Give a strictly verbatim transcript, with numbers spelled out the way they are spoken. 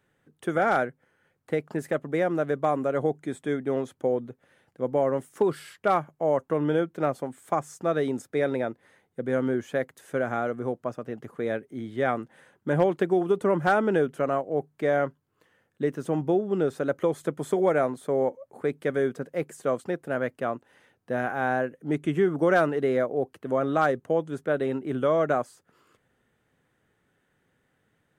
Tyvärr, tekniska problem när vi bandade Hockeystudions podd. Det var bara de första arton minuterna som fastnade i inspelningen. Jag ber om ursäkt för det här och vi hoppas att det inte sker igen. Men håll till godo till de här minuterna och eh, lite som bonus eller plåster på såren så skickar vi ut ett extra avsnitt den här veckan. Det är mycket Djurgården i det och det var en livepodd vi spelade in i lördags.